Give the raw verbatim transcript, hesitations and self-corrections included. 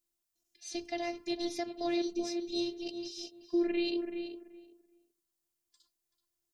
Se caracteriza por el despliegue ejecurre